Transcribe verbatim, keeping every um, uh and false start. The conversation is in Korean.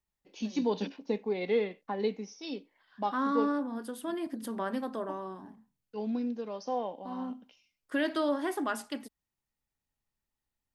응. 뒤집어줘야 되고 얘를 달리듯이 막 그걸 아, 맞아. 손이 그쵸. 많이 가더라. 너무 힘들어서 와 아, 그래도 해서 맛있게